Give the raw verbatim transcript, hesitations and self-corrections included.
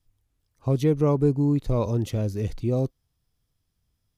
حاجب را بگوی تا آنچه از احتیاط